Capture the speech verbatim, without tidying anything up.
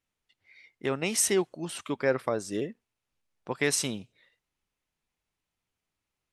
Eu nem sei o curso que eu quero fazer, porque assim,